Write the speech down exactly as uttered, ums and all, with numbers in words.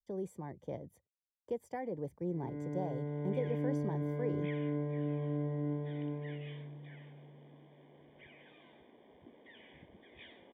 Actually smart kids. Get started with Greenlight today and get your first month free.